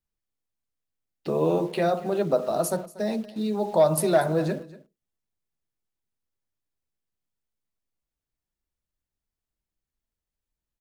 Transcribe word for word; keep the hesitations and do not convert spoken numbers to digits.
तो क्या आप मुझे बता सकते हैं कि वो कौन सी लैंग्वेज है?